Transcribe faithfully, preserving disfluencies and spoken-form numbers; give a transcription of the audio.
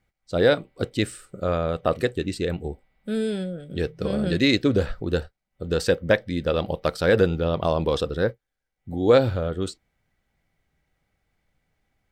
saya achieve uh, target jadi C M O. Hmm. Gitu. Hmm. Jadi itu udah udah udah setback di dalam otak saya dan dalam alam bawah sadar saya. Gua harus